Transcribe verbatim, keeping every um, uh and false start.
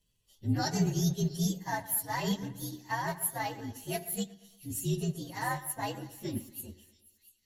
Im Norden liegen die A zwei und die A zweiundvierzig, im Süden die A zweiundfünfzig.